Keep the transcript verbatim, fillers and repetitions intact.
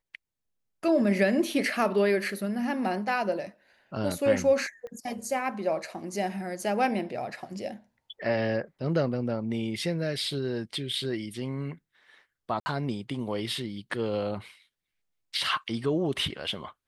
跟我们人体差不多一个尺寸，那还蛮大的嘞。那嗯，对，所以说是在家比较常见，还是在外面比较常见？呃，等等等等，你现在是就是已经把它拟定为是一个差一个物体了，是吗？